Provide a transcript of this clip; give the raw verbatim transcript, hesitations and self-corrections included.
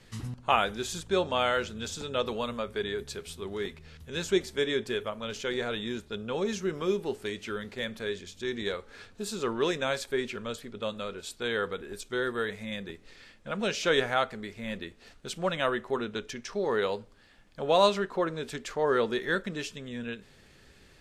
Hi, this is Bill Myers, and this is another one of my video tips of the week. In this week's video tip, I'm going to show you how to use the noise removal feature in Camtasia Studio. This is a really nice feature. Most people don't notice there, but it's very, very handy. And I'm going to show you how it can be handy. This morning I recorded a tutorial, and while I was recording the tutorial, the air conditioning unit